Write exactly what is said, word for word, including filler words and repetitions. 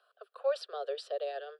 "Of course, Mother," said Adam.